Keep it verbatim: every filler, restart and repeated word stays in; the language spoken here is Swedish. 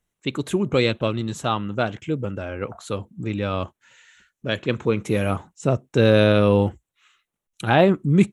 fick otroligt bra hjälp av Nynäshamn världklubben där också, vill jag verkligen poängtera. Så att, och, nej, mycket